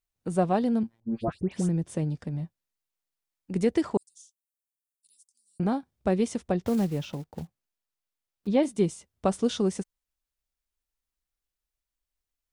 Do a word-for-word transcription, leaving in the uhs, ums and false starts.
заваленном вкусными ценниками. Где ты ходишь? Она, повесив пальто на вешалку. Я здесь, послышалось из